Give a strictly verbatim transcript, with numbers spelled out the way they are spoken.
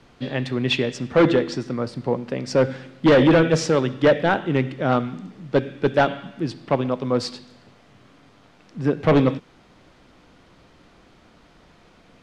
and to initiate some projects is the most important thing. So yeah, you don't necessarily get that in a, um, but but that is probably not the most, probably not.